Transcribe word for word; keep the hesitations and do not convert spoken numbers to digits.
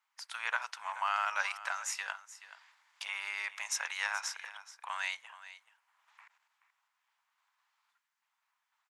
tú tuvieras a tu mamá a la distancia, ¿qué pensarías hacer con ella?